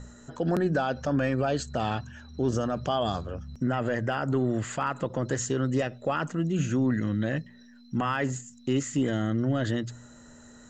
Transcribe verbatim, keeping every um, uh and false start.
A comunidade também vai estar usando a palavra. Na verdade, o fato aconteceu no dia quatro de julho, né? Mas esse ano a gente